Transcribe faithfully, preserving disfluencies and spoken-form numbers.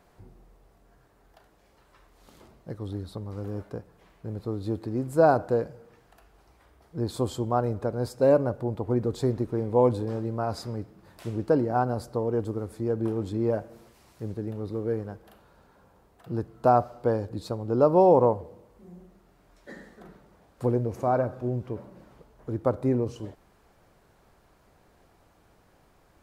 E così, insomma, vedete le metodologie utilizzate, le risorse umane interne e esterne, appunto quelli docenti coinvolti in linea di massima lingua italiana, storia, geografia, biologia, limite lingua slovena. Le tappe, diciamo, del lavoro, volendo fare appunto ripartirlo su